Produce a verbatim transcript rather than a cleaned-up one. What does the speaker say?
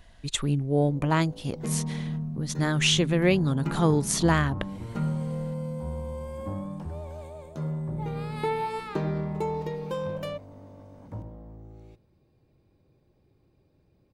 between warm blankets, was now shivering on a cold slab.